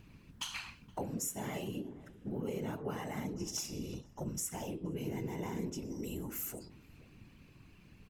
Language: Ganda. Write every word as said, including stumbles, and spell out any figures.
Omusaayi gubeera gwa langi ki? Omusaayi gubeera na langi mmyufu.